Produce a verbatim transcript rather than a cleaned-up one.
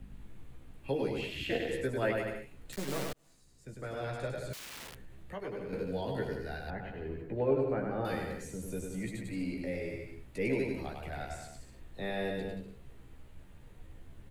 Holy shit, it's been like two months since my last episode. Probably a little bit longer than that, actually. It blows my mind since this used to be a daily podcast. And